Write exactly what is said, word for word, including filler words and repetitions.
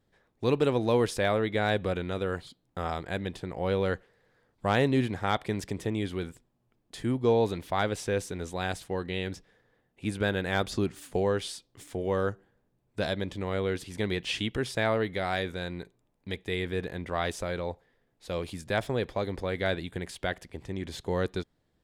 A little bit of a lower salary guy, but another um, Edmonton Oiler. Ryan Nugent-Hopkins continues with two goals and five assists in his last four games. He's been an absolute force for the Edmonton Oilers. He's going to be a cheaper salary guy than McDavid and Draisaitl. So he's definitely a plug-and-play guy that you can expect to continue to score at this.